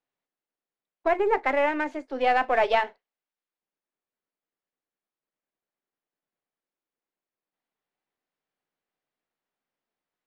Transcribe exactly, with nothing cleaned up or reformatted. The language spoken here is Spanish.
¿Cuál es la carrera más estudiada por allá?